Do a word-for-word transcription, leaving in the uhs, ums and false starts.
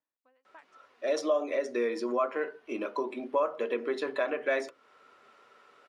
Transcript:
As long as there is water in a cooking pot, the temperature cannot rise